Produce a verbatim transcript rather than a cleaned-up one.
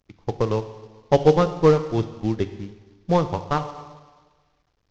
শিক্ষকসকলক অপমান কৰা পোষ্টবোৰ দেখি মই হতাশ।